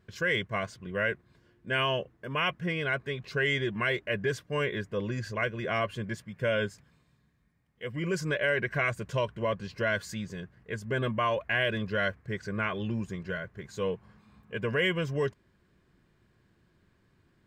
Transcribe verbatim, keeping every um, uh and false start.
a trade possibly, right? Now, in my opinion, I think trade it might at this point is the least likely option, just because if we listen to Eric DeCosta talk throughout this draft season, it's been about adding draft picks and not losing draft picks. So if the Ravens were